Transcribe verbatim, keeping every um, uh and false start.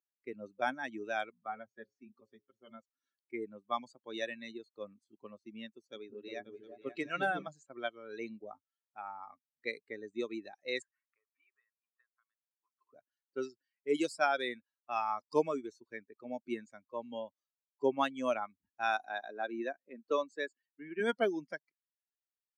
que nos van a ayudar, van a ser cinco o seis personas que nos vamos a apoyar en ellos con su conocimiento, su sabiduría, sabiduría porque no nada más es hablar la lengua uh, que, que les dio vida, es que viven intensamente su cultura. Entonces, ellos saben uh, cómo vive su gente, cómo piensan, cómo, cómo añoran uh, uh, la vida. Entonces, mi primera pregunta